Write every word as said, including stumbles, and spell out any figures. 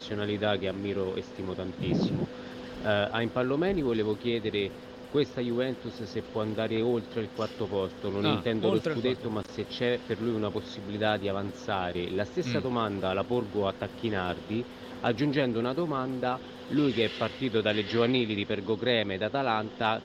professionalità che ammiro e stimo tantissimo. Uh, a Impallomeni volevo chiedere, questa Juventus se può andare oltre il quarto posto, non ah, intendo lo scudetto, ma se c'è per lui una possibilità di avanzare. La stessa mm. domanda la porgo a Tacchinardi, aggiungendo una domanda: lui che è partito dalle giovanili di Pergocrema ed Atalanta,